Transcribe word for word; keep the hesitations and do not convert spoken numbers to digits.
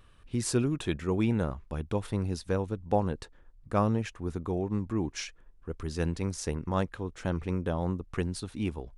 He saluted Rowena by doffing his velvet bonnet, garnished with a golden brooch, representing Saint Michael trampling down the Prince of Evil.